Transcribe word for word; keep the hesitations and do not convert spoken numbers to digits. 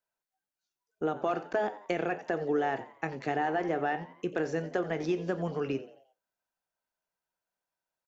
La porta és rectangular, encarada a llevant i presenta una llinda monolític.